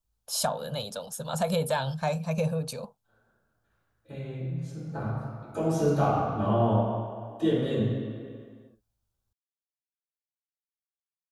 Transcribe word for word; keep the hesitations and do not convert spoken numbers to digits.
小的那一种是吗？才可以这样，还还可以喝酒。诶，是大公司大，然后店面